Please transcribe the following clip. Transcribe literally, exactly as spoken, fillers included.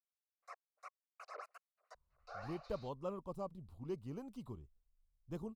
ব্লেডটা বদলানোর কথা আপনি ভুলে গেলেন কি করে? দেখুন,